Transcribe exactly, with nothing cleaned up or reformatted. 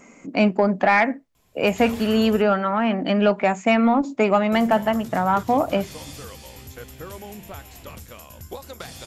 encontrar ese equilibrio, ¿no? En, en lo que hacemos. Te digo, a mí me encanta mi trabajo. Es